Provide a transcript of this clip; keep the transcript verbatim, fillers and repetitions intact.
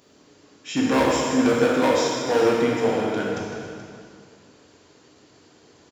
She browsed through the catalogues while waiting for her turn.